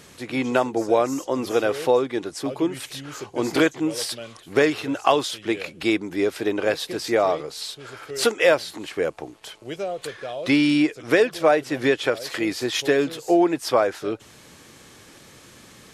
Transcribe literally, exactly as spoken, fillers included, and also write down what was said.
Strategie Number One unseren Erfolg in der Zukunft? Und drittens, welchen Ausblick geben wir für den Rest des Jahres? Zum ersten Schwerpunkt. Die weltweite Wirtschaftskrise stellt ohne Zweifel